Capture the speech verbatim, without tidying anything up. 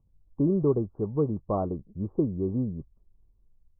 தீண்டொடை செவ்வழிப்பாலை இசை எழியிப்